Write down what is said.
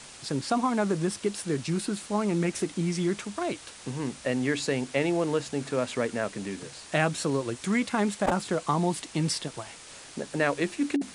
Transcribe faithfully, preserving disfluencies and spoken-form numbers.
And somehow or another, this gets their juices flowing and makes it easier to write. Mm-hmm. And you're saying anyone listening to us right now can do this? Absolutely. Three times faster, almost instantly. Now, if you can